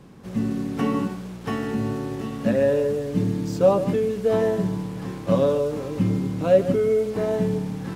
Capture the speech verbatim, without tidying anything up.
And softer than a piper man